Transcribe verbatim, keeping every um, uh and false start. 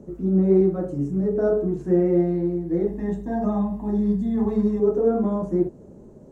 Épimé baptisme est à tousser, les festins qu'on y dit oui, autrement c'est